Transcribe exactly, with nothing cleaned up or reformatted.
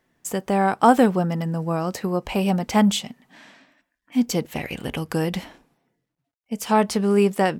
that there are other women in the world who will pay him attention. It did very little good. It's hard to believe that